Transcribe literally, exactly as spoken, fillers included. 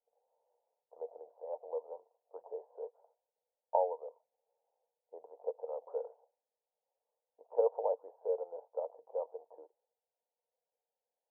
to make an example of them for J six. All of them need to be kept in our prayers. Be careful, like we said in this, not to jump into